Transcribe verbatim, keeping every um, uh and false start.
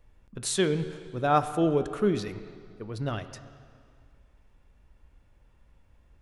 But soon, with our forward cruising, it was night.